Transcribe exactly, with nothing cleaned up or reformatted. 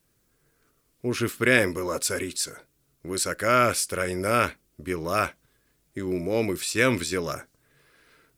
Уж и впрямь была царица. Высока, стройна, бела, и умом, и всем взяла.